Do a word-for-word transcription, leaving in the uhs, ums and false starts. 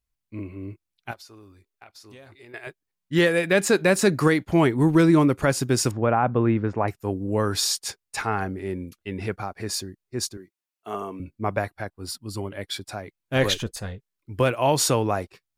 Mhm. Absolutely, absolutely, Yeah. and I yeah, that that's a that's a great point. We're really on the precipice of what I believe is, like, the worst time in in hip-hop history history. Um, my backpack was was on extra tight. but Extra tight. but also, like